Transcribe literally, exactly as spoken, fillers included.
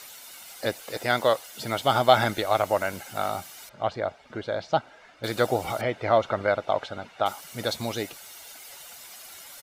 että et ihan kun siinä olisi vähän vähempi arvoinen ää, asia kyseessä. Ja sitten joku heitti hauskan vertauksen, että mitäs musiikki